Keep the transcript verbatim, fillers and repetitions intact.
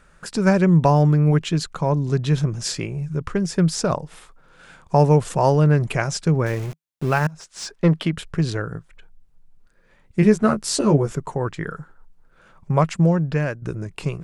Next to that embalming which is called legitimacy, the prince himself, although fallen and cast away, lasts and keeps preserved. It is not so with the courtier, much more dead than the king.